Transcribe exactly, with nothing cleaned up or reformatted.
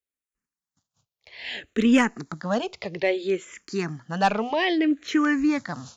Приятно поговорить, когда есть с кем, но нормальным человеком.